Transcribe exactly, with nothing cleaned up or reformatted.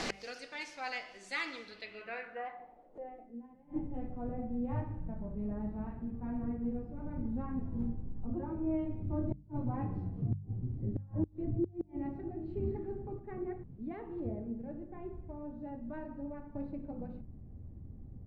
Drodzy Państwo, ale zanim do tego dojdę, chcę na ręce kolegi Jacka Pobielarza i pana Mirosława Grzanki ogromnie podziękować za uświetnienie naszego dzisiejszego spotkania. Ja wiem, drodzy Państwo, że bardzo łatwo się kogoś